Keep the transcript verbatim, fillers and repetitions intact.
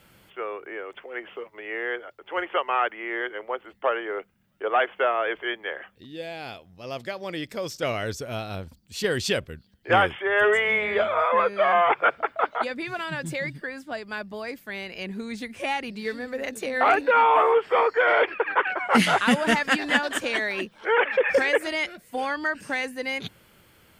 So, you know, twenty-something years, twenty-something odd years, and once it's part of your, your lifestyle, it's in there. Yeah. Well, I've got one of your co-stars, uh, Sherri Shepherd. Yeah, yeah. Sherri. Oh, what's up? Yeah, people don't know Terry Crews played my boyfriend in Who's Your Caddy? Do you remember that, Terry? I know. It was so good. I will have you know, Terry, President, former President